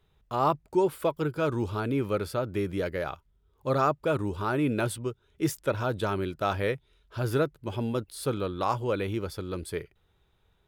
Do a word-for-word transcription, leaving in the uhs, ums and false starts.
آپ کو فقر کا روحانی ورثہ دے دیا گیا اور آپ کا روحانی نسب اس طرح جا ملتا ہے حضرت محمد صلی اللہ علیہ وسلم سے۔